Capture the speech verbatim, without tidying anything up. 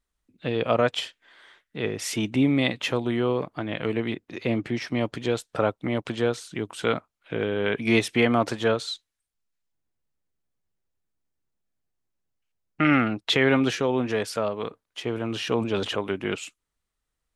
e, araç e, C D mi çalıyor? Hani öyle bir M P üç mü yapacağız, track mı yapacağız yoksa e, U S B'ye mi atacağız? Hmm, çevrim dışı olunca hesabı, çevrim dışı olunca da çalıyor diyorsun.